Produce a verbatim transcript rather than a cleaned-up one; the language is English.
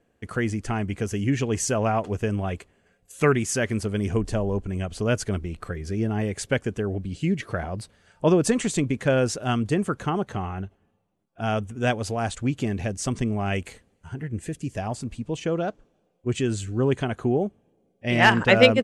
a crazy time because they usually sell out within like thirty seconds of any hotel opening up. So that's going to be crazy. And I expect that there will be huge crowds. Although it's interesting because um, Denver Comic-Con, uh, that was last weekend, had something like one hundred fifty thousand people showed up, which is really kind of cool. And, yeah, I think uh,